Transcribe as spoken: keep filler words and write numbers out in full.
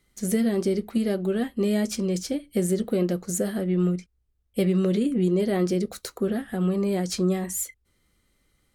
z'erangi erikwiragura n'eya kinekye ezirikwenda kuza aha bimuri. Ebimuri biine erangi erikutukura hamwe n'eya kinyaatsi.